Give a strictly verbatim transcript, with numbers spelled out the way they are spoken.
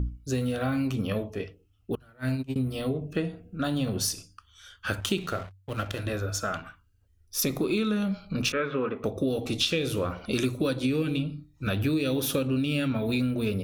zenye rangi nyeupe. Una rangi nyeupe na nyeusi. Hakika unapendeza sana. Siku ile mchezo ulipokuwa ukichezwa ilikuwa jioni, na juu ya uso wa dunia mawingu yenye